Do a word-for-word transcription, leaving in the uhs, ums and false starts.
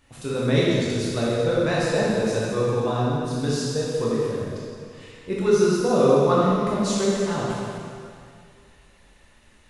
to the Major's display of her best efforts at vocal violence missed their full effect. It was as though one had come straight out